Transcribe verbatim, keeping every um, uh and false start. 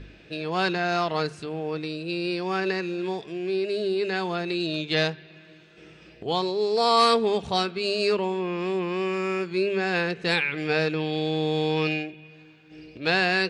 ولا رسوله ولا المؤمنين وليجة والله خبير بما تعملون. ما